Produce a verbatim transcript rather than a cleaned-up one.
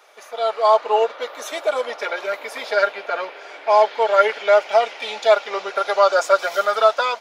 इस तरह आप रोड पे किसी तरह भी चले जाएं, किसी शहर की तरफ, आपको राइट लेफ्ट हर तीन चार किलोमीटर के बाद ऐसा जंगल नजर आता है।